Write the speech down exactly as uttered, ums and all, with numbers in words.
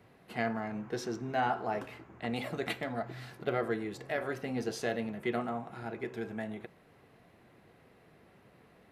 camera, and this is not like any other camera that I've ever used. Everything is a setting, and if you don't know how to get through the menu,